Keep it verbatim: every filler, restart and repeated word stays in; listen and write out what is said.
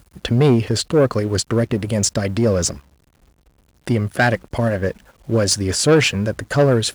to me, historically, was directed against idealism. The emphatic part of it was the assertion that the colors